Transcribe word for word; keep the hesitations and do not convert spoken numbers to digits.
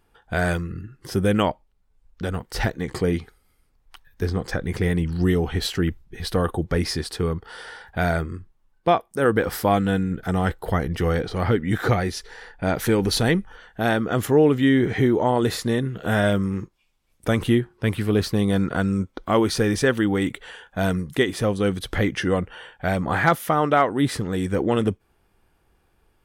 Um, so they're not they're not technically there's not technically any real history historical basis to them, um, but they're a bit of fun and, and I quite enjoy it. So I hope you guys uh, feel the same. Um, and for all of you who are listening, um, thank you, thank you for listening. And, and I always say this every week: um, get yourselves over to Patreon. Um, I have found out recently that one of the